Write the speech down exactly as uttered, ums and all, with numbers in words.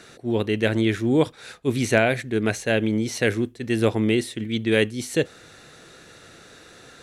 Au cours des derniers jours, au visage de Mahsa Amini s'ajoute désormais celui de Hadis